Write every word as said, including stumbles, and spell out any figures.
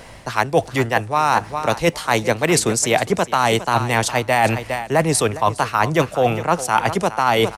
ทหารบกยืนยันว่าประเทศไทยยังไม่ได้สูญเสียอธิปไตยตามแนวชายแดนและในส่วนของทหารยังคงรักษาอธิปไตย